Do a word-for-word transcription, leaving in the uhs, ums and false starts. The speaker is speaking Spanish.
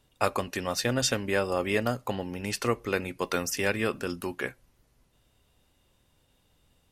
A continuación es enviado a Viena como ministro plenipotenciario del duque.